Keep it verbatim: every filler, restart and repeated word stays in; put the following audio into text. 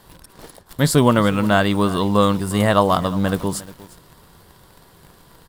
I'm actually wondering whether or not he was alone, because he had a lot of medicals.